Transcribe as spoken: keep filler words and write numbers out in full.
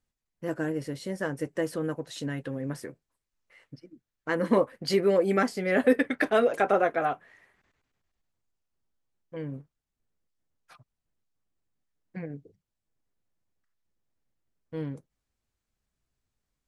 だからあれですよ、しんさん絶対そんなことしないと思いますよ。じあの、自分を戒められるか方だから。うん。うん。うん。